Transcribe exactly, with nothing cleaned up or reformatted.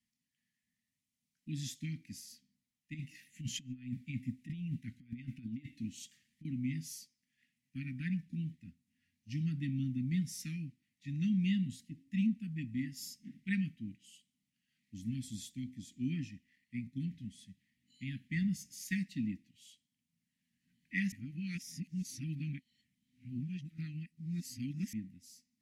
Os estoques têm que funcionar entre trinta a quarenta litros por mês para darem conta de uma demanda mensal de não menos que trinta bebês prematuros. Os nossos estoques hoje encontram-se em apenas sete litros. Essa é a situação da uma saudação das vidas.